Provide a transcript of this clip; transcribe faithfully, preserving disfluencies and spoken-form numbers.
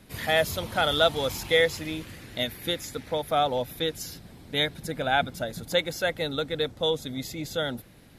has some kind of level of scarcity and fits the profile or fits their particular appetite. So take a second, look at their posts. If you see certain